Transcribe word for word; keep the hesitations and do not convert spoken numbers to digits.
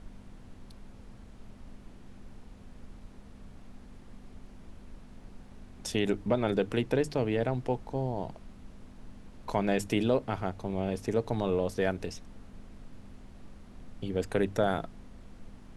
Sí, el- bueno, el de Play tres todavía era un poco con estilo, ajá, como estilo como los de antes. Y ves que ahorita